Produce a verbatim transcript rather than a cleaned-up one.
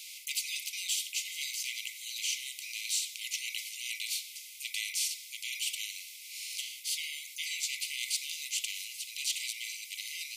It's not the most trivial thing, and you really show up in this. I tried to grind it against, against stone. So I use a to acknowledge stone, in this case, metal behind